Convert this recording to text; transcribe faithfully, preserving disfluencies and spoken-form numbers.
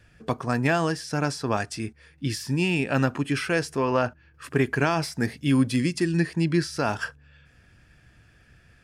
поклонялась Сарасвати, и с ней она путешествовала в прекрасных и удивительных небесах.